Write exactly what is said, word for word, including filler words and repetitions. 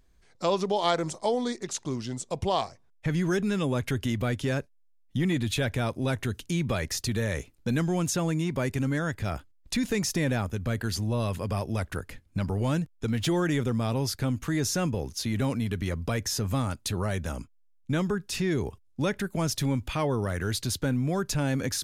Eligible items only. Exclusions apply. Have you ridden an electric e-bike yet? You need to check out Lectric E-Bikes today, the number one selling e-bike in America. Two things stand out that bikers love about Lectric. Number one, the majority of their models come pre-assembled, so you don't need to be a bike savant to ride them. Number two, Lectric wants to empower riders to spend more time exploring